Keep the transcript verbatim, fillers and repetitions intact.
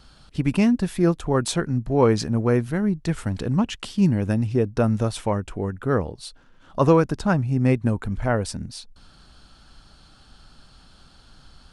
He began to feel toward certain boys in a way very different and much keener than he had done thus far toward girls, although at the time he made no comparisons.